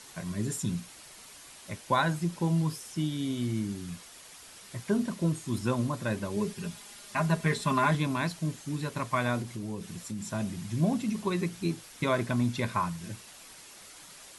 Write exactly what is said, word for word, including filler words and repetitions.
cara, mas assim, é quase como se é tanta confusão uma atrás da outra. Cada personagem é mais confuso e atrapalhado que o outro, assim, sabe? De um monte de coisa que teoricamente é errada.